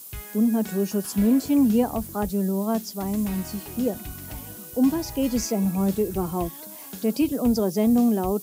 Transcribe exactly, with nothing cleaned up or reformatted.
Bund Naturschutz München hier auf Radio LoRa zweiundneunzig Komma vier. Um was geht es denn heute überhaupt? Der Titel unserer Sendung lautet